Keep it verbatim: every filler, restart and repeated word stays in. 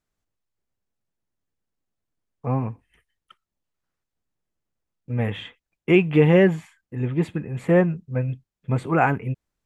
اه ماشي. ايه الجهاز اللي في جسم الانسان من مسؤول عن